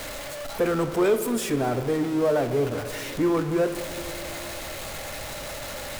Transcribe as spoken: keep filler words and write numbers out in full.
pero no puede funcionar debido a la guerra, y volvió a